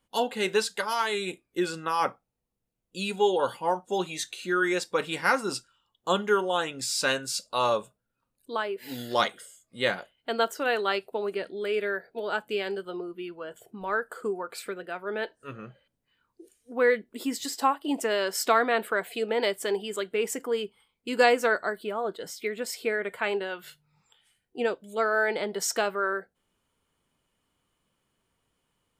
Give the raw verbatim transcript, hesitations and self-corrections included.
okay, this guy is not evil or harmful, he's curious, but he has this underlying sense of life. Life, yeah. And that's what I like when we get later, well, at the end of the movie with Mark, who works for the government, mm-hmm. where he's just talking to Starman for a few minutes, and he's like, basically, you guys are archaeologists. You're just here to kind of, you know, learn and discover